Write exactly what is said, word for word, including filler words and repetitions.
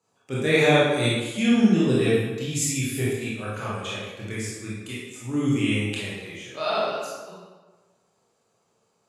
but they have a cumulative D C fifty Arcana check to basically get through the incantation. Oh, that's cool.